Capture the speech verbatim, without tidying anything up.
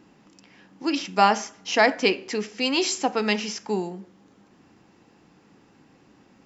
which bus should I take to Finnish Supplementary School